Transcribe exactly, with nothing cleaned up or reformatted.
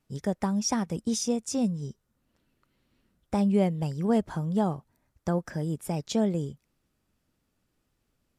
一个当下的一些建议。但愿每一位朋友都可以在这里